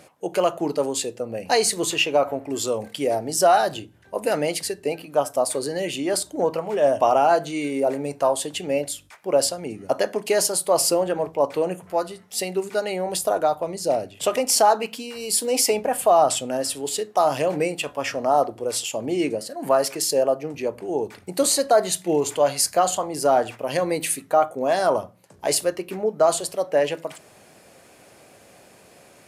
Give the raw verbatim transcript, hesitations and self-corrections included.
ou que ela curta você também? Aí se você chegar à conclusão que é amizade, obviamente que você tem que gastar suas energias com outra mulher. Parar de alimentar os sentimentos por essa amiga. Até porque essa situação de amor platônico pode, sem dúvida nenhuma, estragar com a amizade. Só que a gente sabe que isso nem sempre é fácil, né? Se você tá realmente apaixonado por essa sua amiga, você não vai esquecer ela de um dia pro outro. Então se você tá disposto a arriscar sua amizade para realmente ficar com ela, aí você vai ter que mudar sua estratégia para